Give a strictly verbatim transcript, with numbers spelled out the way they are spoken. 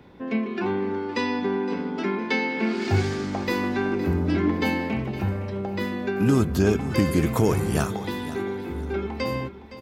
Ludde bygger koja.